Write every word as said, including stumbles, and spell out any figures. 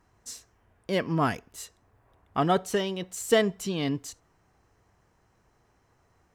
It might. I'm not saying it's sentient.